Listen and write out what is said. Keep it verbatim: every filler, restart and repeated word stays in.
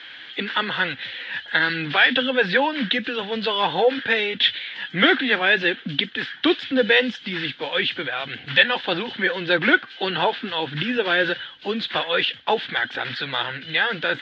im Anhang. Ähm, weitere Versionen gibt es auf unserer Homepage. Möglicherweise gibt es Dutzende Bands, die sich bei euch bewerben. Dennoch versuchen wir unser Glück und hoffen auf diese Weise, uns bei euch aufmerksam zu machen. Ja, und das